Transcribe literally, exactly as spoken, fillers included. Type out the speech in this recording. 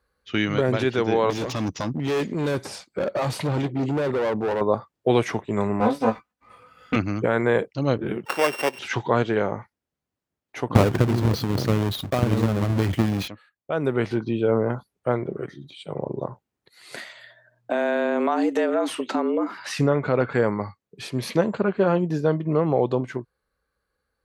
Suyu Bence belki de de bu bize arada. tanıtan. Ye- Net. E, Aslında Haluk Bilginer de var bu arada. O da çok inanılmaz da. Hı hı. Yani Ama e, Kıvanç Tatlıtuğ çok ayrı ya. Çok ayrı. karizması vesaire olsun. O Aynen yüzden öyle. ben Behlül diyeceğim. Ben de Behlül diyeceğim ya. Ben de Behlül diyeceğim valla. Ee, Mahidevran Sultan mı? Sinan Karakaya mı? Şimdi Sinan Karakaya hangi diziden bilmiyorum ama o da mı çok